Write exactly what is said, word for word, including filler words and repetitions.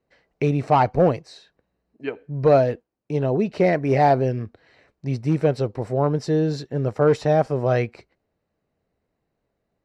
eighty-five points. Yep. But, you know, we can't be having these defensive performances in the first half of, like,